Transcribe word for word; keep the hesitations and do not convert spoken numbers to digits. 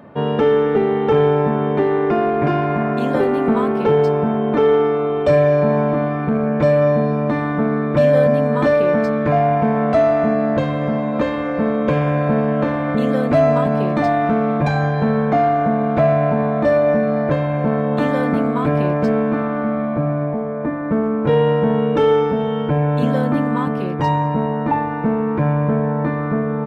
E-learning market. E-learning market. E-learning market. E-learning market. E-learning market.